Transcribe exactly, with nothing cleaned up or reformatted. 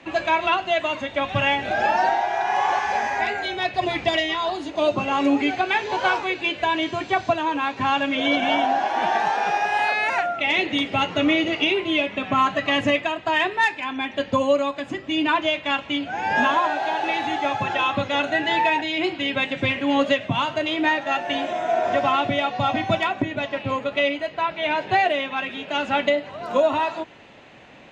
कर ला दे बस चुप रह कहती मैं कम्यूटर आ उसको बुला लूंगी कमेंट तो कोई कीता नहीं तू चप्पला ना खा लवी कहती बदतमीज इडियट बात कैसे करता है मैं क्या मिनट दो रोक सीधी ना जे करती ना करनी सी जो पंजाब कर देंदी कहती हिंदी विच पेंडुओं से बात नहीं मैं करती जवाब आपा भी पंजाबी विच ठोक के ही दिता कि तेरे वर्गी तां साडे गोहा